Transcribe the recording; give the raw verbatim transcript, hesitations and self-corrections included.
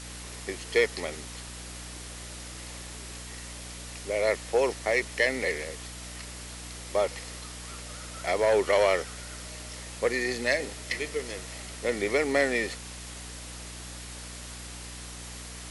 statement. There are four, five candidates, but about our, what is his name? Lieberman. The Lieberman is